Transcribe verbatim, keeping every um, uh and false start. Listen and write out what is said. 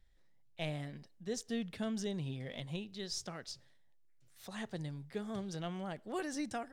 And this dude comes in here, and he just starts flapping them gums, and I'm like, what is he talking